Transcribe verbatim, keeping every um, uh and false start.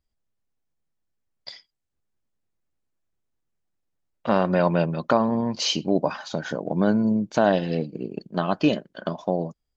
呃，没有没有没有，刚起步吧，算是我们在拿店，然后